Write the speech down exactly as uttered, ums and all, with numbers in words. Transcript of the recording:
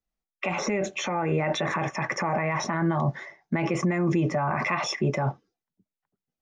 Gellir troi i edrych ar ffactorau allanol megis mewnfudo ac allfudo.